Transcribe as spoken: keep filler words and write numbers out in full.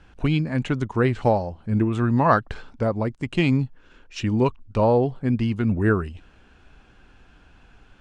Queen entered the great hall, and it was remarked that, like the king, she looked dull and even weary.